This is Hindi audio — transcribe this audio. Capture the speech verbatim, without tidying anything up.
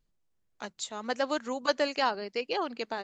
अच्छा, मतलब वो रूप बदल के आ गए थे क्या उनके पास?